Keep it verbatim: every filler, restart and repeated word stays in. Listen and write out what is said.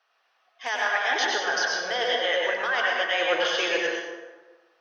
Had our instruments permitted it, we might have been able to shoot it